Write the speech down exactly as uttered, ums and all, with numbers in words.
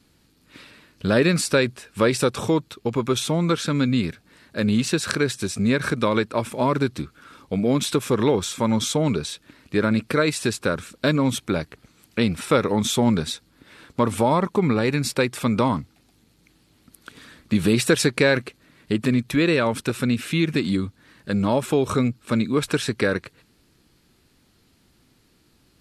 Lydenstyd wys dat God op 'n besonderse manier in Jesus Christus neergedaal het af aarde toe, om ons te verlos van ons sondes, deur aan die kruis te sterf in ons plek en vir ons sondes. Maar waar kom lydenstyd vandaan? Die Westerse kerk het in die tweede helfte van die vierde eeu, in navolging van die Oosterse kerk,